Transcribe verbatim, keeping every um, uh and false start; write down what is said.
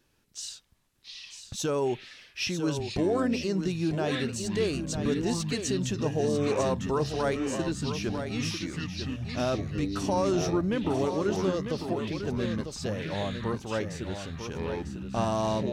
So she so was born she in was the United in States, the United but this gets into the whole uh, birthright citizenship issue. Uh, because remember, what, what does the, the fourteenth Amendment say on birthright citizenship? Um,